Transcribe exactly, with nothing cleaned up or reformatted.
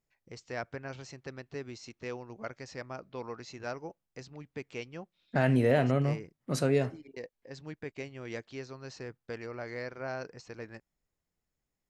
Este, apenas recientemente visité un lugar que se llama Dolores Hidalgo. Es muy pequeño. Ah, ni idea, no, no, Este, no sabía. sí, e- es muy pequeño y aquí es donde se peleó la guerra, este, la